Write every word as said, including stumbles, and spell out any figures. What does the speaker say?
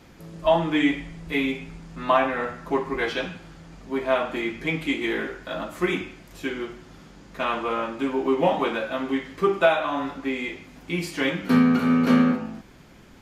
On the A minor chord progression, we have the pinky here uh, free to kind of uh, do what we want with it, and we put that on the E string,